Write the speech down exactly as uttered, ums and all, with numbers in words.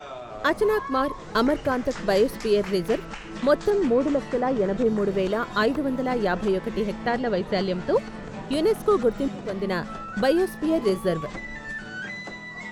Achanakmar Amarkantak biosphere reserve మొత్తం మూడు లక్షల ఎనభై మూడు వేల ఐదు వందల యాభై ఒకటి హెక్టార్ల వైశాల్యంతో యునెస్కో గుర్తింపు పొందిన బయోస్పియర్ రిజర్వ్.